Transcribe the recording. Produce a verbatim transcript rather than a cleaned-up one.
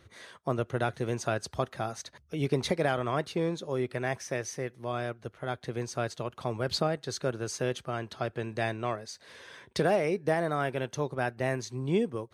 on the Productive Insights podcast. You can check it out on iTunes, or you can access it via the productive insights dot com website. Just go to the search bar and type in Dan Norris. Today, Dan and I are going to talk about Dan's new book,